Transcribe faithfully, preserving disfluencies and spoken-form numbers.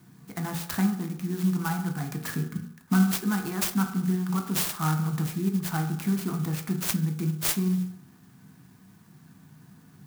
einer streng religiösen Gemeinde beigetreten. Man muss immer erst nach dem Willen Gottes fragen und auf jeden Fall die Kirche unterstützen mit dem Zehnten.